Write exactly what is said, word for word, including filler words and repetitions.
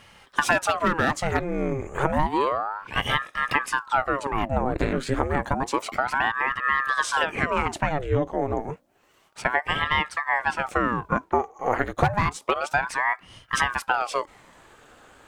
Så jeg tænkte på at tage han, ham med i. Ja, ja, det er tid, jeg går til maden over. Det vil sige, ham her kommer til at skåre sig med. Ham her, han springer en jordkron over. Så kan han have en tur, hvis han får... Og han kan kun være et spil i stand til, hvis han får spillet tid.